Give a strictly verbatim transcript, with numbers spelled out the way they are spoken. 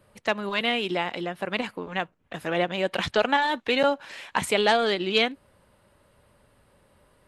Está muy buena y la, la enfermera es como una enfermera medio trastornada, pero hacia el lado del bien